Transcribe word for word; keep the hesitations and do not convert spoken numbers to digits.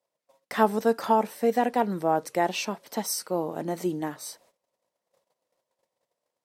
Cafodd y corff ei ddarganfod ger siop Tesco yn y ddinas.